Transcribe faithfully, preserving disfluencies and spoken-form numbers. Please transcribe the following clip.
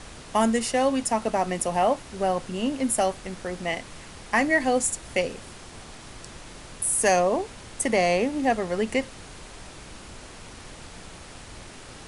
On the show, we talk about mental health, well-being, and self-improvement. I'm your host, Faith. So, today we have a really good